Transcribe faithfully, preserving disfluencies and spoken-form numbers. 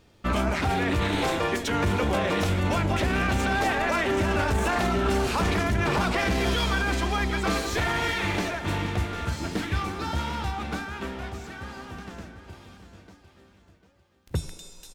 But honey, you turned away. What can I say? What can I say? How can you, how can you do me this way? 'Cause I'm chained to your love and affection.